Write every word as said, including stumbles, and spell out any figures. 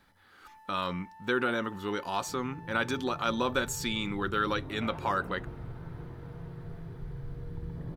Um, their dynamic was really awesome, and I did. Li- I love that scene where they're like in the park, like